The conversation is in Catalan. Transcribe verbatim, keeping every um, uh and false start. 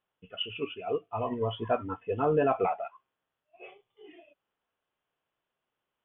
Comunicació Social a la Universitat Nacional de La Plata.